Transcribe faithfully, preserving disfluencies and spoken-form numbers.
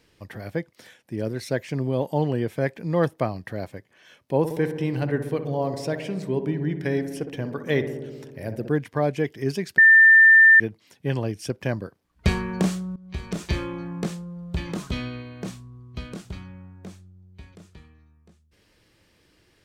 traffic. The other section will only affect northbound traffic. Both fifteen hundred foot long sections will be repaved September eighth, and the bridge project is expected in late September.